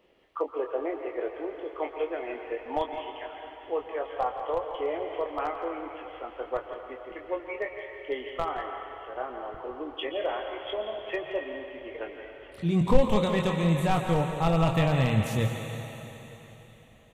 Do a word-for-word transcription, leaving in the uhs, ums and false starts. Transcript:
completamente gratuito e completamente modificato. Oltre al fatto che è un formato in sessantaquattro bit, che vuol dire che i file che saranno con lui generati sono senza limiti di grandezza. L'incontro che avete organizzato alla Lateranense